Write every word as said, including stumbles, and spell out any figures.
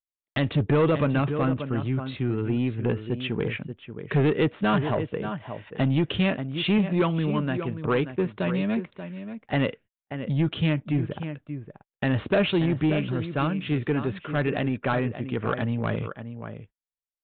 and to build up enough build funds up for enough you funds to leave to this leave situation, because it, it's not healthy. It's not healthy, and you can't. And you she's can't, the only one that can break this dynamic, this dynamic, and it and it, you can't do you that. Can't do that. And especially and you especially being her son, she's going to discredit any guidance you give her anyway. Anyway.